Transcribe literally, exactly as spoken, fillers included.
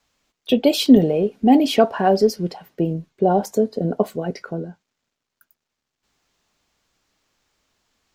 Traditionally, many shophouses would have been plastered an off-white colour.